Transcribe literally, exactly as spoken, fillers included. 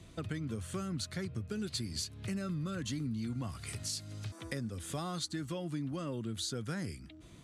developing the firm's capabilities in emerging new markets. In the fast-evolving world of surveying,